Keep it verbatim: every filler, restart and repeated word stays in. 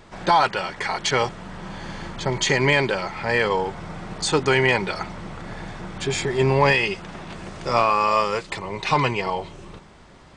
大的卡车，像前面的还有侧对面的，这是因为呃，可能他们要